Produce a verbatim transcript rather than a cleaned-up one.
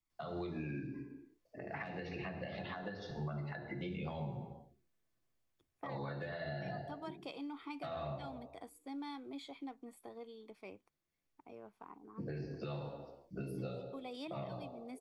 اول حدث لحد اخر حدث هم متحددين ايه هم. هو ده. يعتبر كأنه حاجة واحدة اه ومتقسمة، مش احنا بنستغل اللي فات. ايوه فعلا عندك. بالظبط بس دي بالظبط قليلة قوي اه. بالنسبة